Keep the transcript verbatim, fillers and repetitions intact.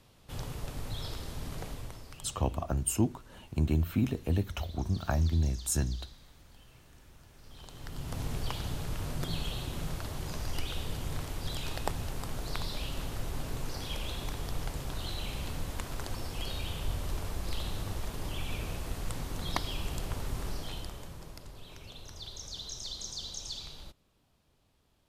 Körperanzug, in den viele Elektroden eingenäht sind.